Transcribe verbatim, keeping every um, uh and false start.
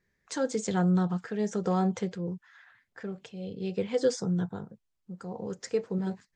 잊혀지질 않나 봐. 그래서 너한테도 그렇게 얘기를 해 줬었나 봐. 그러니까 어떻게 보면